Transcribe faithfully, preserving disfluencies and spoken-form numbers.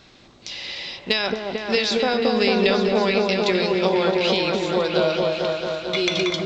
Now, there's probably no point in doing O R P for the, the